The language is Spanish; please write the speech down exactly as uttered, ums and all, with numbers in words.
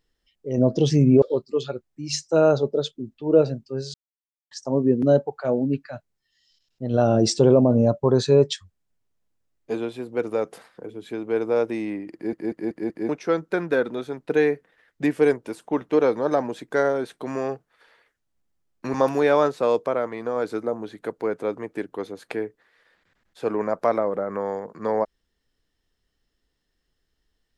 en otros idiomas, otros artistas, otras culturas. Entonces estamos viviendo una época única en la historia de la humanidad por ese hecho. Eso sí es verdad, eso sí es verdad y e- e- e- e- e- mucho entendernos entre diferentes culturas, ¿no? La música es como un tema muy avanzado para mí, ¿no? A veces la música puede transmitir cosas que solo una palabra no, no va.